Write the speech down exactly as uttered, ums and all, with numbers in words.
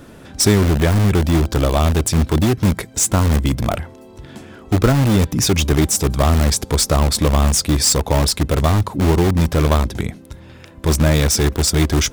se je v Ljubljani rodil telovadec in podjetnik Stane Vidmar. V Pragi je tisoč devetsto dvanajst postal slovanski sokolski prvak v orodni telovadbi. Pozneje se je posvetil